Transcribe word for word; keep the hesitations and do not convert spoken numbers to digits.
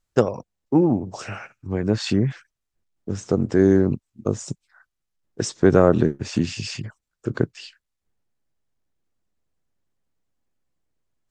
No. Uh, bueno, sí, bastante, bastante esperable. Sí, sí, sí. Toca a ti.